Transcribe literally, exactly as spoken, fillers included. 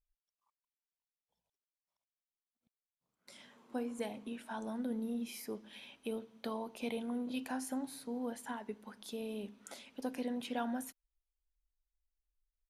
Pois é, e falando nisso, eu tô querendo uma indicação sua, sabe? Porque eu tô querendo tirar umas